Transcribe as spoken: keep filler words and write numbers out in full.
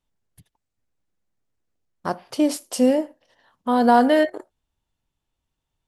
아티스트? 아, 나는